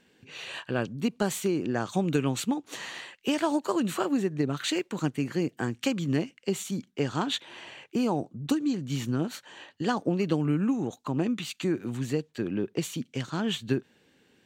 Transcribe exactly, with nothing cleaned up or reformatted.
Elle a dépassé la rampe de lancement. Et alors, encore une fois, vous êtes démarché pour intégrer un cabinet S I R H. Et en deux mille dix-neuf, là, on est dans le lourd quand même, puisque vous êtes le S I R H de